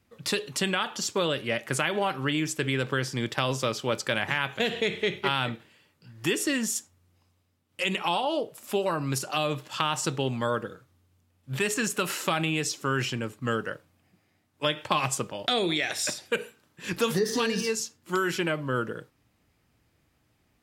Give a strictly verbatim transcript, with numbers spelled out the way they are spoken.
To to not to spoil it yet, because I want Reeves to be the person who tells us what's going to happen. um, this is, in all forms of possible murder, this is the funniest version of murder. Like, possible. Oh, yes. the this funniest is, version of murder.